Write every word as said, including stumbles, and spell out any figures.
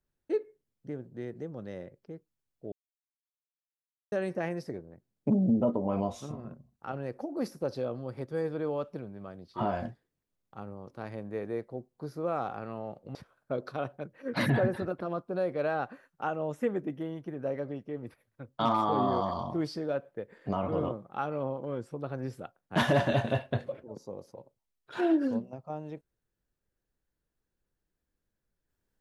え、で、で、でもね、結構、大変でしたけどね。うん、だと思います。うん。あのね、漕ぐ人たちはもうヘトヘトで終わってるんで、毎日。はい。あの、大変で。で、コックスは、あの、から疲れそんな溜まってないから、あの、せめて現役で大学行けみたいな、そういう風習があって、なるほど。うん、あの、うん、そんな感じでした。はい。そうそうそう。そんな感じ。